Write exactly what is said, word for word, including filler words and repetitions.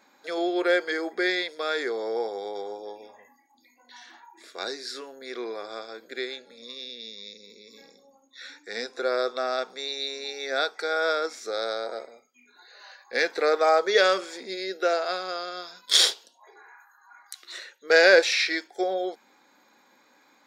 Senhor é meu bem maior, faz um milagre em mim, entra na minha casa, entra na minha vida, mexe com